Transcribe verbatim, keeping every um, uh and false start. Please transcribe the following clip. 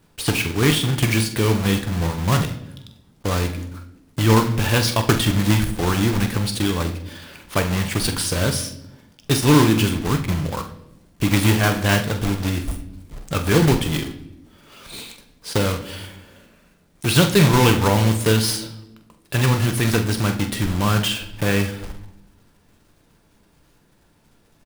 situation to just go make more money. Like, your best opportunity for you when it comes to like financial success is literally just working more, because you have that ability available to you. So there's nothing really wrong with this. Anyone who thinks that this might be too much, hey,